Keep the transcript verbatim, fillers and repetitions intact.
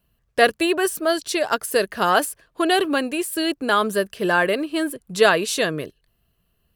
ترتیبس منٛز چھِ اکثر خاص ہُنر مٔنٛدی سۭتۍ نامزد کھلاڑٮ۪ن ہٕنٛز جایہِ شٲمِل۔